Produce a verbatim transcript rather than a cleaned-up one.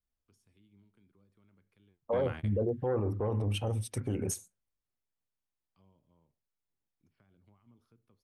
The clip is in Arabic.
بس هيجي ممكن دلوقتي وانا بتكلم اه كان معاك. بالي خالص برضه، مش عارف افتكر الاسم. اه اه، فعلا هو عمل خطة